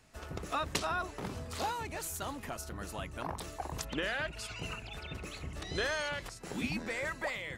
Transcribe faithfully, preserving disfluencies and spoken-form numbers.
Uh, uh, well, I guess some customers like them. Next! Next! We Bear Bear!